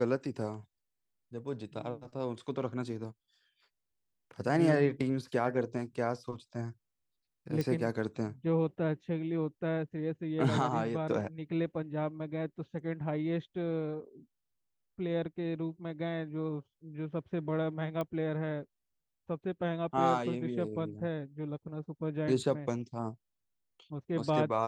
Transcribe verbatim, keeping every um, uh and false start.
गलत ही था। जब वो जिता रहा था उसको तो रखना चाहिए था। पता नहीं यार ये हम्म। टीम्स क्या करते हैं, क्या सोचते हैं, ऐसे लेकिन क्या करते हैं। जो होता है अच्छे के लिए होता है। श्रेयस अय्यर अगर इस हाँ ये बार तो है। निकले पंजाब में गए तो सेकंड हाईएस्ट प्लेयर के रूप में गए, जो जो सबसे बड़ा महंगा प्लेयर है। सबसे महंगा प्लेयर हाँ तो ये भी ऋषभ पंत है। है जो लखनऊ सुपर जायंट्स ऋषभ में। पंत हाँ। उसके उसके बाद बाद